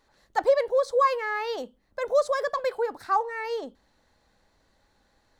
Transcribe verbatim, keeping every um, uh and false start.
แต่พี่เป็นผู้ช่วยไงเป็นผู้ช่วยก็ต้องไปคุยกับเขาไง